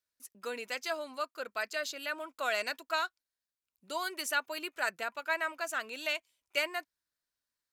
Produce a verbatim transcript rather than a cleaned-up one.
गणिताचें homework करपाचें आशिल्लें म्हूण कळ्ळें ना तुका? दोन दिसां पयलीं प्राध्यापकान आमकां सांगिल्लें तेन्ना